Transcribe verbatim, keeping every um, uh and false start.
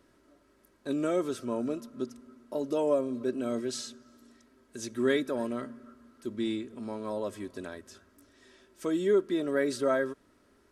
A nervous moment, but although I'm a bit nervous, it's a great honor to be among all of you tonight. For a European race driver,